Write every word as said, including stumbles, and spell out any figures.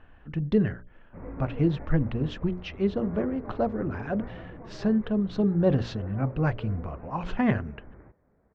to dinner, but his prentice, which is a very clever lad, sent him some medicine in a blacking bottle, off-hand.